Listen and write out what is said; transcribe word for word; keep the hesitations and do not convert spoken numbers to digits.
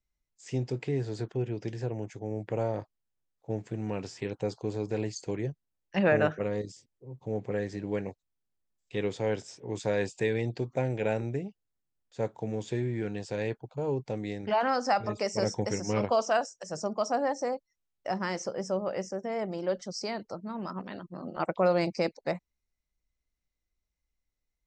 Siento que eso se podría utilizar mucho como para confirmar ciertas cosas de la historia, Es como verdad. para, es- como para decir, bueno, quiero saber, s- o sea, este evento tan grande, o sea, cómo se vivió en esa época o también, Claro, o sea, porque pues, para esos, esas son confirmar. cosas, esas son cosas de hace, ajá, eso, eso, eso es de mil ochocientos, ¿no? Más o menos, no, no recuerdo bien qué época es.